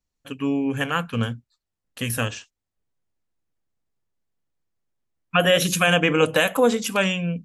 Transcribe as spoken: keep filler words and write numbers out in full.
do Renato, né? O que que você acha? Mas daí a gente vai na biblioteca ou a gente vai em...